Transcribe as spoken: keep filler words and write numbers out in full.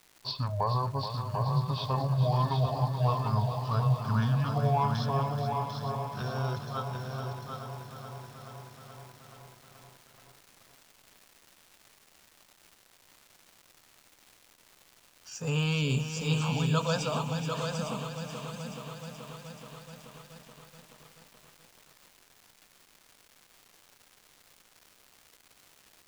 Semana tras semana empezar un modelo nuevo. O sea, es increíble cómo va a avanzar. Sí, sí, fue muy loco eso, muy loco eso.